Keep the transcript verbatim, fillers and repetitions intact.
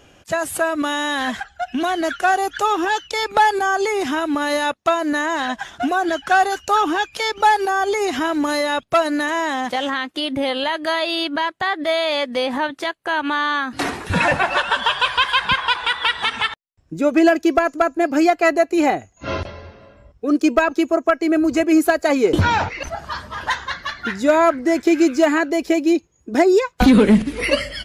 चश्मा मन कर तोह के बना ली हम अपना, मन कर तोह के बना ली हम अपना। चल हाँ की ढेर लगाई बाता दे दे हम चक्का माँ। जो भी लड़की बात बात में भैया कह देती है, उनकी बाप की प्रॉपर्टी में मुझे भी हिस्सा चाहिए। जब देखेगी जहाँ देखेगी भैया।